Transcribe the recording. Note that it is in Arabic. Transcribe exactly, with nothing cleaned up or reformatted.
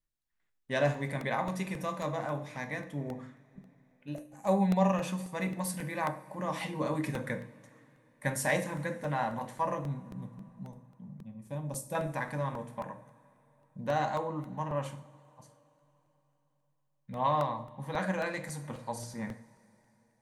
يا لهوي، كان بيلعبوا تيكي تاكا بقى وحاجات و... لا، اول مره اشوف فريق مصر بيلعب كرة حلوه قوي كده بجد. كان ساعتها بجد انا بتفرج م... م... م- يعني فاهم، بستمتع كده وانا بتفرج. ده اول مره اشوف. اه، وفي الاخر الاهلي كسب بالحظ يعني.